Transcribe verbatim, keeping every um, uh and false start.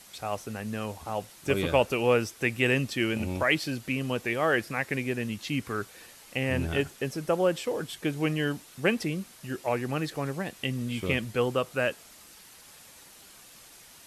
house, and I know how difficult oh, yeah. it was to get into, and mm-hmm. the prices being what they are, it's not going to get any cheaper. And nah. it, it's a double-edged sword, because when you're renting, you're, all your money's going to rent, and you sure. can't build up that